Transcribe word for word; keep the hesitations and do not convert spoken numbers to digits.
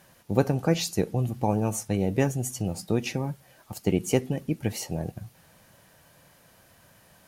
В этом качестве он выполнял свои обязанности настойчиво, авторитетно и профессионально.